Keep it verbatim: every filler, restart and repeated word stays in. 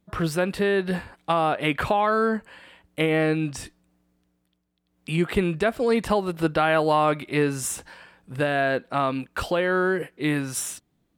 presented uh, a car, and you can definitely tell that the dialogue is that um, Claire is